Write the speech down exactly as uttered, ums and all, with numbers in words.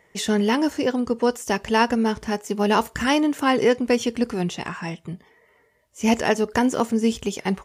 die schon lange vor ihrem Geburtstag klargemacht hat, sie wolle auf keinen Fall irgendwelche Glückwünsche erhalten. Sie hat also ganz offensichtlich ein